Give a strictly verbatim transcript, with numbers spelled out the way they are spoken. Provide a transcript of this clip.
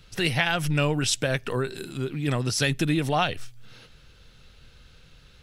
They have no respect or, you know, the sanctity of life.